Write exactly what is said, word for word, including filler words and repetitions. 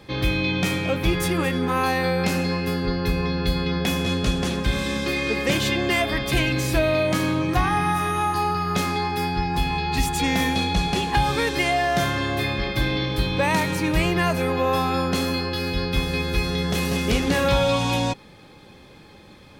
of you to admire, but they should never take so long just to be over there, back to another war. You know